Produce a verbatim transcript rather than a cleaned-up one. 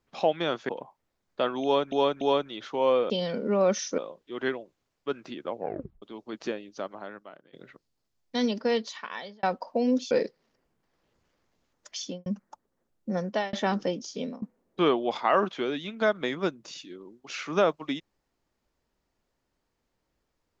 泡面非常，但如果如果如果你说饮热水、呃、有这种问题的话，我就会建议咱们还是买那个什么。那你可以查一下空水瓶能带上飞机吗？对，我还是觉得应该没问题，我实在不理解。